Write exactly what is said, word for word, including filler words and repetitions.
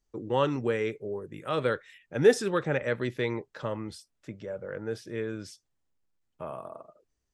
one way or the other. And this is where kind of everything comes together. And this is uh